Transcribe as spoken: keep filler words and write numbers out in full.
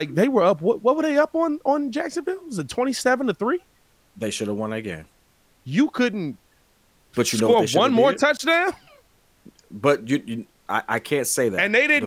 like they were up. What, what were they up on on Jacksonville? Was it twenty-seven to three? They should have won that game. You couldn't but you score know one more did? touchdown? But you, you I, I can't say that. And they didn't